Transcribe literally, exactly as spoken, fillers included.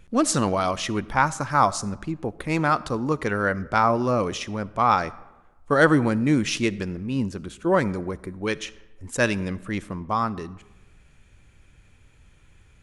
Once in a while she would pass the house and the people came out to look at her and bow low as she went by, for everyone knew she had been the means of destroying the wicked witch and setting them free from bondage.